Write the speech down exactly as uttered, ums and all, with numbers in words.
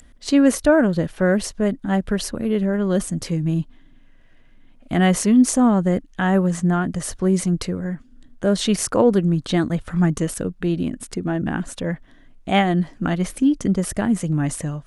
She was startled at first, but I persuaded her to listen to me, and I soon saw that I was not displeasing to her, though she scolded me gently for my disobedience to my master, and my deceit in disguising myself.